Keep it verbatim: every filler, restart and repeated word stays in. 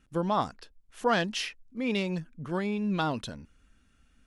Vermont, French, meaning Green Mountain.